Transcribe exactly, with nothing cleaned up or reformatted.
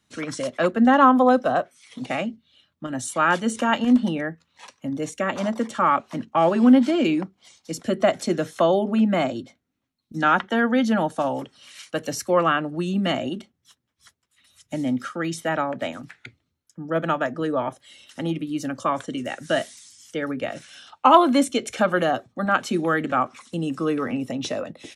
freaking said, open that envelope up, okay? I'm going to slide this guy in here and this guy in at the top. And all we want to do is put that to the fold we made. Not the original fold, but the score line we made. And then crease that all down. I'm rubbing all that glue off. I need to be using a cloth to do that, but there we go. All of this gets covered up. We're not too worried about any glue or anything showing.